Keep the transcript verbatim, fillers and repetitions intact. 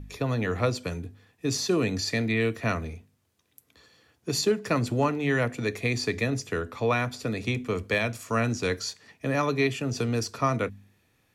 killing her husband, is suing San Diego County. The suit comes one year after the case against her collapsed in a heap of bad forensics and allegations of misconduct.